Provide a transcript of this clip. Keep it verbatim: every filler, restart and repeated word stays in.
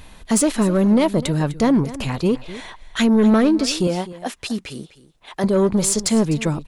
As if I were never to have done with Caddy, I'm reminded here of Pee-Pee and old Mister Turveydrop.